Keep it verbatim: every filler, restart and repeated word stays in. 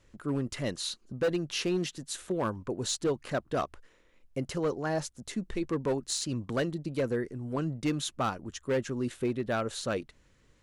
grew intense. The betting changed its form, but was still kept up, until at last the two paper boats seemed blended together in one dim spot which gradually faded out of sight.